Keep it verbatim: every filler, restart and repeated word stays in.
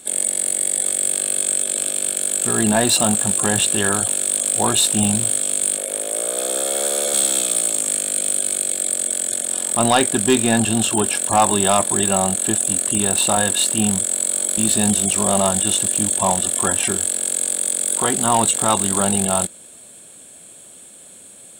Very nice on compressed air or steam. Unlike the big engines, which probably operate on fifty P S I of steam, these engines run on just a few pounds of pressure. Right now it's probably running on